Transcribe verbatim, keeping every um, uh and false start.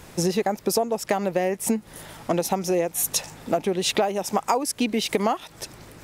sich hier ganz besonders gerne wälzen. Und das haben sie jetzt natürlich gleich erstmal ausgiebig gemacht.